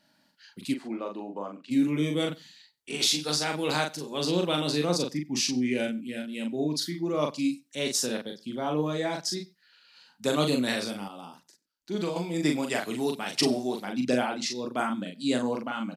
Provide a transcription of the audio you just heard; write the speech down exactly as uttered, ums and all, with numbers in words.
hogy kifulladóban, kiürülőben, és igazából hát az Orbán azért az a típusú ilyen, ilyen, ilyen bohóc figura, aki egy szerepet kiválóan játszik, de nagyon nehezen áll át. Tudom, mindig mondják, hogy volt már egy csomó, volt már liberális Orbán, meg ilyen Orbán, meg